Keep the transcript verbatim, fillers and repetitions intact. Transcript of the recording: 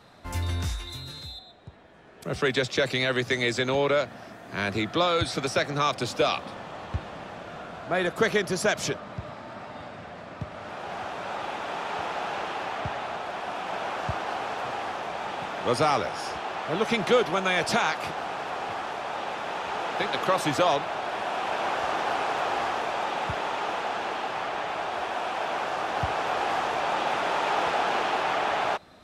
Referee just checking everything is in order, and he blows for the second half to start. Made a quick interception. Rosales. They're looking good when they attack. I think the cross is on.